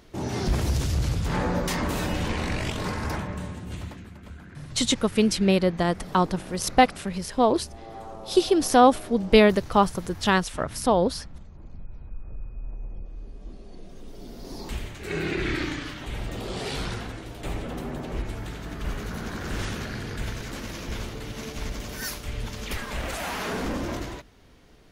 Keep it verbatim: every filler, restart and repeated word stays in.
Chichikov intimated that, out of respect for his host, he himself would bear the cost of the transfer of souls.